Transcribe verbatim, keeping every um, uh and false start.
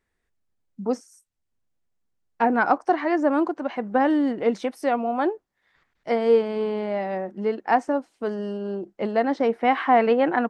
بص، انا اكتر حاجه زمان كنت بحبها ال- الشيبسي عموما. آه للاسف ال- اللي انا شايفاه حاليا، انا